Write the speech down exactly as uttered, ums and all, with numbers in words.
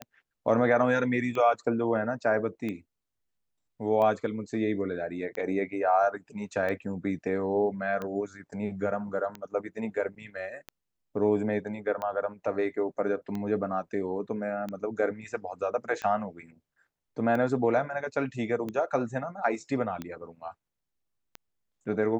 और मैं कह रहा हूँ यार, मेरी जो आजकल जो वो है ना चाय पत्ती, वो आजकल मुझसे यही बोले जा रही है, कह रही है कि यार इतनी चाय क्यों पीते हो, मैं रोज इतनी गरम गरम, मतलब इतनी गर्मी में रोज मैं इतनी गर्मा गर्म तवे के ऊपर जब तुम मुझे बनाते हो तो मैं मतलब गर्मी से बहुत ज्यादा परेशान हो गई हूँ। तो मैंने उसे बोला है, मैंने कहा चल ठीक है रुक जा, कल से ना मैं आइस टी बना लिया करूंगा। तो तेरे को